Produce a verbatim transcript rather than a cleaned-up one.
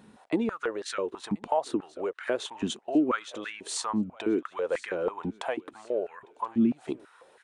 Any other result is impossible, where passengers always leave some dirt where they go and take more on leaving.